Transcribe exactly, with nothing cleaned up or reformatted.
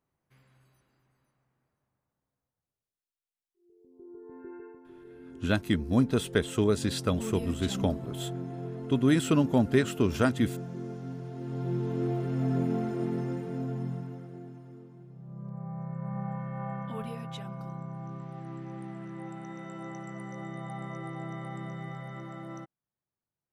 Já que muitas pessoas estão sob os escombros. Tudo isso num contexto já difícil.